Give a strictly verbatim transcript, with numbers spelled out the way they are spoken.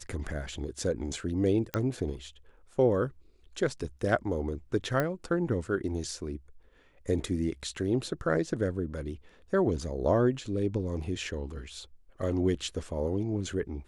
The compassionate sentence remained unfinished, for, just at that moment, the child turned over in his sleep, and to the extreme surprise of everybody, there was a large label on his shoulders, on which the following was written: